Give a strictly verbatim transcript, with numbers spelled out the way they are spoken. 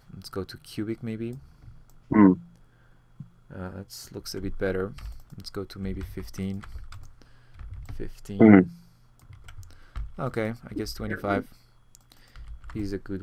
Let's go to cubic maybe. Mm. Uh, that looks a bit better. Let's go to maybe fifteen. fifteen. Mm. Okay, I guess twenty-five is a good